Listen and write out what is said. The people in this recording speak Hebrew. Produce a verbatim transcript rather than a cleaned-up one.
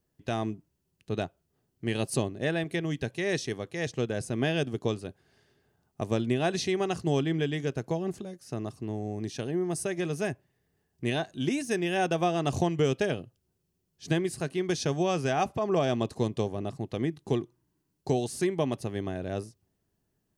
איתם, אתה יודע, מרצון. אלא אם כן הוא יתעקש, יבקש, לא יודע, יעשה מרד וכל זה. אבל נראה לי שאם אנחנו עולים לליגת הקורנפלקס, אנחנו נשארים עם הסגל הזה. נראה, לי זה נראה הדבר הנכון ביותר. שני משחקים בשבוע זה אף פעם לא היה מתכון טוב, אנחנו תמיד כל, קורסים במצבים האלה, אז